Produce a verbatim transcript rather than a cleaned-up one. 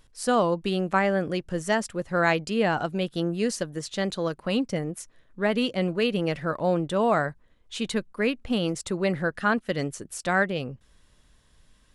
So, being violently possessed with her idea of making use of this gentle acquaintance, ready and waiting at her own door, she took great pains to win her confidence at starting.